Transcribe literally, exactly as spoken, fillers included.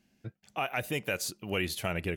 I, I think that's what he's trying to get